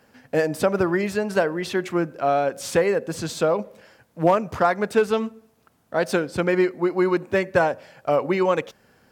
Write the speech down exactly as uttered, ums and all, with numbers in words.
And some of the reasons that research would uh, say that this is so, one, pragmatism, right? So, so maybe we, we would think that uh, we want to